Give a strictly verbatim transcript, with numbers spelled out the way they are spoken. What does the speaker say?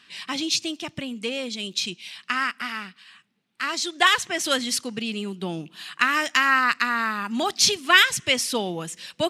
A gente tem que aprender, gente, a, a, a ajudar as pessoas a descobrirem o dom, a, a, a motivar as pessoas. Porque